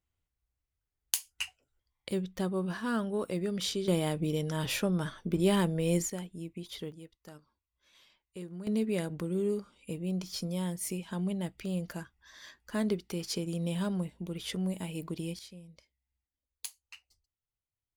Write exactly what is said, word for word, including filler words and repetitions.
Ebitabo bihango ebi omushaija yabaire naashoma biri aha meeza y'eibikiro ry'ebitabo. Ebimwe n'ebya bururu ebindi kinyaatsi hamwe na pinka kandi biteekyeriine hamwe buri kimwe ahaiguru y'ekindi.